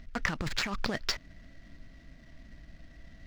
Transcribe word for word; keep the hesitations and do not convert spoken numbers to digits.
A cup of chocolate.